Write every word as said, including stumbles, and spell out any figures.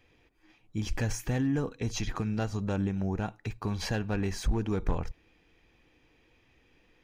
Il castello è circondato dalle mura e conserva le sue due porte.